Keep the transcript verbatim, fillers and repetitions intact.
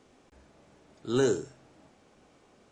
lơ